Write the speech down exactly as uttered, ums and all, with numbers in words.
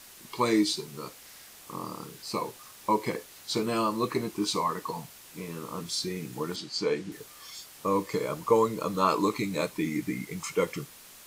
place. And uh, uh, so, okay. So now I'm looking at this article, and I'm seeing, what does it say here? Okay, I'm going, I'm not looking at the, the introductory